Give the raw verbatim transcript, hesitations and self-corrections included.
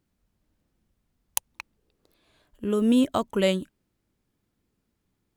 Lomi oklenye.